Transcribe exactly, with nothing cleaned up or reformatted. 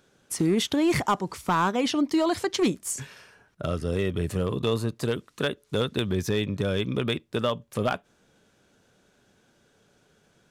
zu Österreich, aber Gefahr ist natürlich für die Schweiz. Also ich bin froh, dass er zurücktritt. Wir sind ja immer miteinander weg.